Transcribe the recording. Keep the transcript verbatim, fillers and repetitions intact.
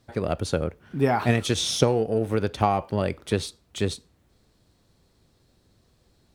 episode. Yeah. And it's just so over the top, like just just